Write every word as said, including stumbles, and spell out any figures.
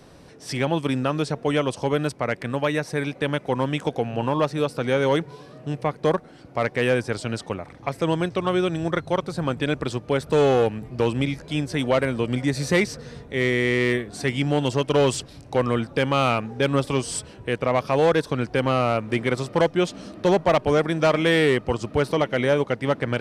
Sigamos brindando ese apoyo a los jóvenes para que no vaya a ser el tema económico, como no lo ha sido hasta el día de hoy, un factor para que haya deserción escolar. Hasta el momento no ha habido ningún recorte, se mantiene el presupuesto dos mil quince igual en el dos mil dieciséis. Eh, seguimos nosotros con el tema de nuestros eh, trabajadores, con el tema de ingresos propios, todo para poder brindarle, por supuesto, la calidad educativa que merecen.